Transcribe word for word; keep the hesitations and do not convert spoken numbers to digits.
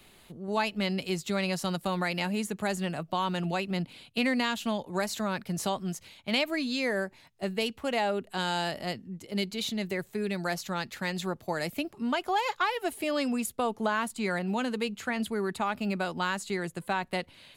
Whiteman is joining us on the phone right now. He's the president of Baughman Whiteman International Restaurant Consultants. And every year uh, they put out uh, a, an edition of their Food and Restaurant Trends Report. I think, Michael, I, I have a feeling we spoke last year, and one of the big trends we were talking about last year is the fact that